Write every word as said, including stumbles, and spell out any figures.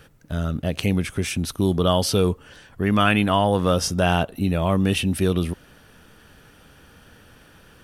um, at Cambridge Christian School, but also reminding all of us that, you know, our mission field is